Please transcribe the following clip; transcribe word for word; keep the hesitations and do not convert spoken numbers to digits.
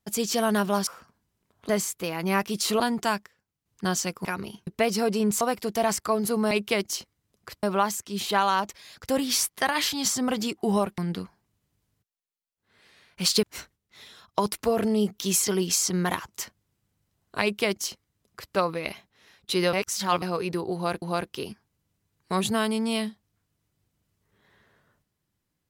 cítila na vlasoch. Lesty a nejaký člen tak na sekundami. päť hodín človek tu teraz konzumuje, keď je vlaský šalát, ktorý strašne smrdí uhorkundu. Ešte odporný kyslý smrad. Aj keď, kto vie, či do ex-žalvého idú uhor, uhorky. Možno ani nie.